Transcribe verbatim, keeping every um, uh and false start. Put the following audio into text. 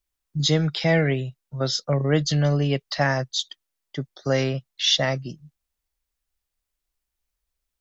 Jim Carrey was originally attached to play Shaggy.